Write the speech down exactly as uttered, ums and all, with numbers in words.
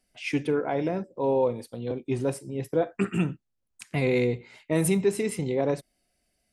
Shooter Island o en español Isla Siniestra. Eh, en síntesis, sin llegar a